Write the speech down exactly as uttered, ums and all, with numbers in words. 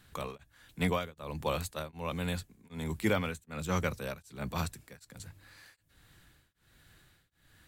Kalle niin kuin aikataulun puolesta. Ja mulla meni niin kuin kirjaimellisesti mennä joka kerta jäädä silleen pahasti kesken se.